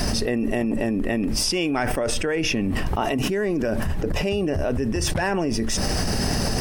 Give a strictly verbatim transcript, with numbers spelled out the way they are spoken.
and and and, and seeing my frustration uh, and hearing the the pain uh, that this family's experiencing.